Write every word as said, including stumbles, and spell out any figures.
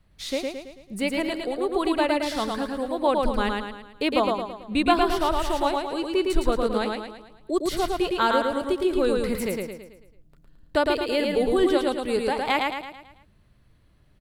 যেখানে অণুপরিবারের সংখ্যা ক্রমবর্ধমান এবং বিবাহ সব সময় ঐতিহ্যগত নয়, উৎসবটি আরও প্রতীকী হয়ে উঠেছে, তবে এর বহুল জনপ্রিয়তা এক